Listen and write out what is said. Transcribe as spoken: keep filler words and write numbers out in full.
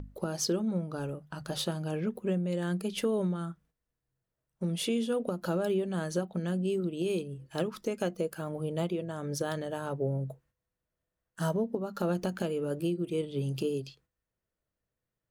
kwasire omu ngaro akashanga ririkuremera nk'ekyoma. Omushaija ogu akaba ariyo naaza kunaga ihuri eri arikuteekateeka ngu haine ariyo naamuzaanira aha bwongo ahabw'okuba akaba atakareebaga ihuri eriri nk'eri.